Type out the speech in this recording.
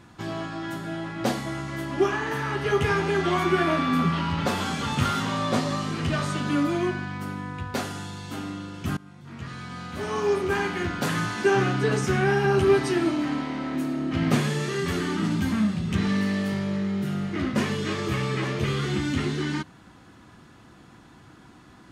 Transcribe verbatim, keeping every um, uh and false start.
Well, you got me wondering. Yes, you do. Who's making dirty decisions with you?